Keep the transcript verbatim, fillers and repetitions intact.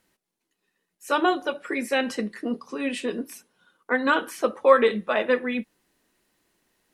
Some of the presented conclusions are not supported by the report.